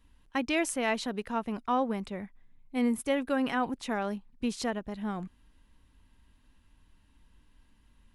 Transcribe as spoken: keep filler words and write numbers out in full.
I dare say I shall be coughing all winter, and instead of going out with Charlie, be shut up at home.